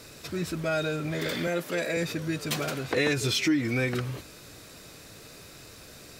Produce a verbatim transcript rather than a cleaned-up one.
Streets about us, nigga. Matter of fact, ask your bitch about us. Ask the streets, nigga.